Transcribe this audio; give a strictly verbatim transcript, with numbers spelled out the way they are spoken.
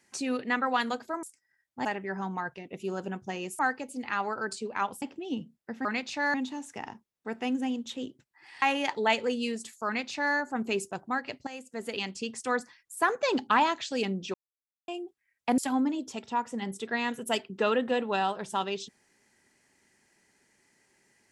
to number one, look for outside of your home market. If you live in a place, market's an hour or two out, like me, or furniture, Francesca, where things ain't cheap. I lightly used furniture from Facebook Marketplace, visit antique stores, something I actually enjoy. And so many TikToks and Instagrams, it's like go to Goodwill or Salvation